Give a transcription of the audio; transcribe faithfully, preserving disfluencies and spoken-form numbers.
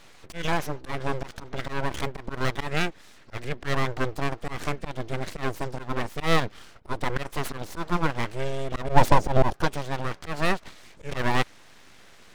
pilas, un país donde es complicado ver gente por la calle. Aquí para encontrarte a gente que tienes que ir al centro comercial o te marchas al zoco, porque aquí la vida se hace en los coches y en las casas, y la verdad